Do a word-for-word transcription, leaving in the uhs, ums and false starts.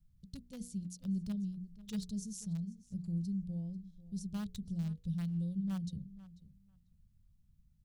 took their seats on the dummy just as the sun, a golden ball, was about to glide behind Lone Mountain.